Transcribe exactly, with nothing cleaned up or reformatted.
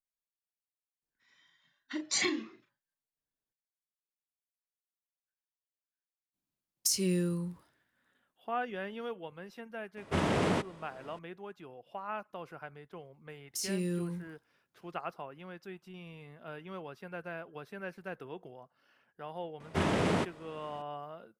two。花园，因为我们现在这个房子买了没多久，花倒是还没种，每天就是除杂草。因为最近，呃，因为我现在在，我现在是在德国，然后我们这个